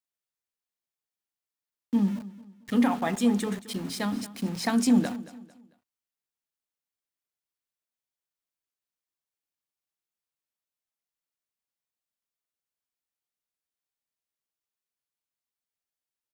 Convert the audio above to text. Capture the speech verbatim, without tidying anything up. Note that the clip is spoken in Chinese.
嗯，成长环境就是挺相挺相近的。